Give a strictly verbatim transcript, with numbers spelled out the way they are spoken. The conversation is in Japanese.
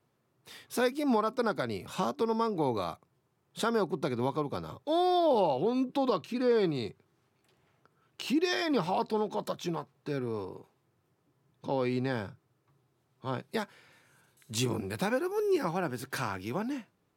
最近もらった中にハートのマンゴーが写メ送ったけどわかるかな。おー、ほんとだ、綺麗に綺麗にハートの形になってる。かわいいね。はい。いや自分で食べる分にはほら別に鍵はね